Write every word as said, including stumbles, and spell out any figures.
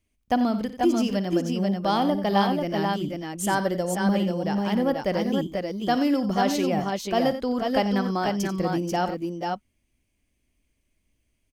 ತಮ್ಮ ವೃತ್ತಿ ಜೀವನವನ್ನು ಬಾಲ ಕಲಾವಿದನಾಗಿ ಸಾವಿರದ ಒಂಬೈನೂರ ಅರವತ್ತರಲ್ಲಿ ತಮಿಳು ಭಾಷೆಯ ಕಲತ್ತೂರ್ ಕನ್ನಮ್ಮ ಚಿತ್ರದಿಂದ